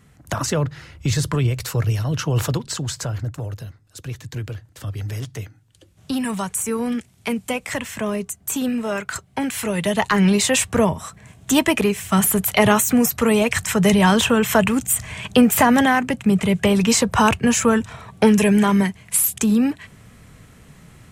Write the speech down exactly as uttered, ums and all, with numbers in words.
Dieses Jahr ist ein Projekt von Realschule Vaduz ausgezeichnet worden. Es berichtet darüber Fabienne Welte. Innovation, Entdeckerfreude, Teamwork und Freude an der englischen Sprache. Diese Begriffe fassen das Erasmus-Projekt von der Realschule Vaduz in Zusammenarbeit mit einer belgischen Partnerschule unter dem Namen STEAM